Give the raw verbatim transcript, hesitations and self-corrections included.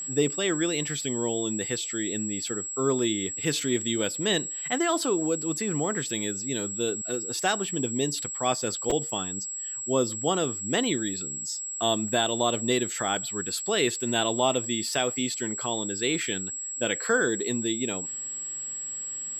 they play a really interesting role in the history, in the sort of early history of the U S Mint. And they also, what, what's even more interesting is, you know, the establishment of mints to process gold finds was one of many reasons um, that a lot of native tribes were displaced, and that a lot of the southeastern colonization that occurred in the, you know,